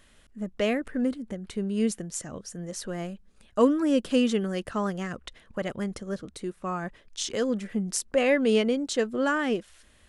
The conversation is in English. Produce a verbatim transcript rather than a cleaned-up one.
The bear permitted them to amuse themselves in this way, only occasionally calling out, when it went a little too far, "Children, spare me an inch of life!"